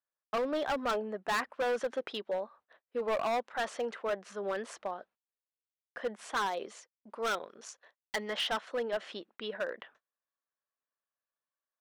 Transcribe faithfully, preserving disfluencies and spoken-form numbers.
only among the back rows of the people, who were all pressing towards the one spot, could sighs, groans, and the shuffling of feet be heard.